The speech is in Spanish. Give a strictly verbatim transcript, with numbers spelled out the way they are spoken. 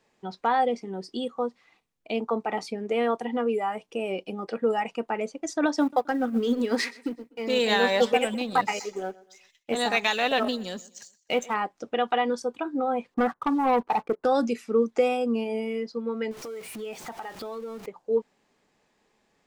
los padres, en los hijos, en comparación de otras navidades que en otros lugares que parece que solo se enfocan los niños. en, sí, en los, los niños. Para ellos. En el regalo de los niños. Exacto, pero para nosotros no, es más como para que todos disfruten, es un momento de fiesta para todos, de justo.